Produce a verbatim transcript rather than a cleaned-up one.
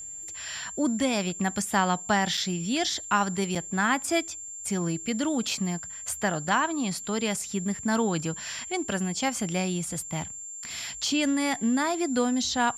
У дев'ять написала перший вірш, а в дев'ятнадцять – цілий підручник «Стародавня історія східних народів». Він призначався для її сестер. Чи не найвідоміша